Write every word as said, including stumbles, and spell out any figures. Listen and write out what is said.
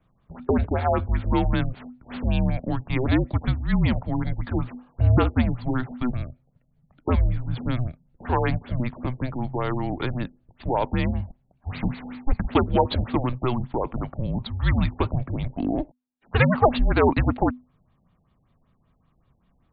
we don't have these moments seem organic, which is really important because nothing is worse than a musician trying to make something go viral and it flopping. It's like watching someone belly flop in a pool. It's really fucking painful. But every function, you know, is a